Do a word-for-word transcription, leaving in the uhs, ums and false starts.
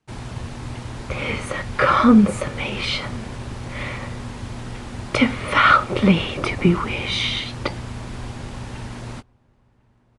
'Tis a consummation devoutly to be wished.